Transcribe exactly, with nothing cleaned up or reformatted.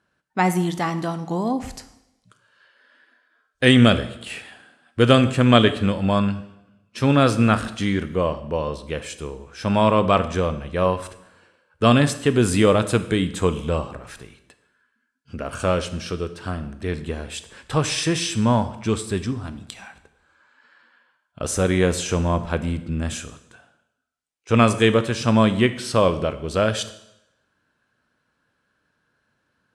وزیر دندان گفت: ای ملک، بدان که ملک نعمان چون از نخجیرگاه بازگشت و شما را بر جا نیافت، دانست که به زیارت بیت الله رفته اید. در خشم شد و تنگ دل گشت تا شش ماه جستجو همی کرد. اثری از شما پدید نشد. چون از غیبت شما یک سال درگذشت،